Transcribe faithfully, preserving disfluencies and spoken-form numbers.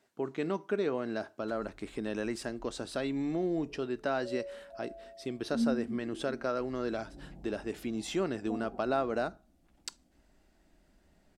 porque no creo en las palabras que generalizan cosas. Hay mucho detalle. Hay, si empezás a desmenuzar cada una de las, de las definiciones de una palabra,